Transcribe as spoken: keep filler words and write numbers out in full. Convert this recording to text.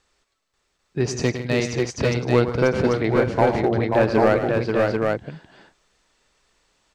This technique doesn't work perfectly when multiple windows are open.